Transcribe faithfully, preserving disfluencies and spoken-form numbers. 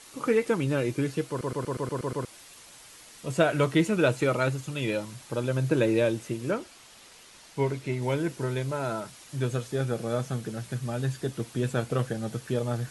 Yo quería caminar y tú dices por, por, por, por, por, por, por, por. O sea, lo que dices de las ciudades es una idea. Probablemente la idea del siglo. Porque igual el problema de usar sillas de ruedas, aunque no estés mal, es que tus pies se atrofian, no tus piernas